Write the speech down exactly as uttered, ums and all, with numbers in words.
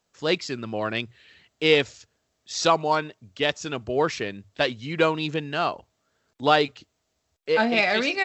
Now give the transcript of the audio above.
flakes in the morning if someone gets an abortion that you don't even know. Like, it, okay, it just, are we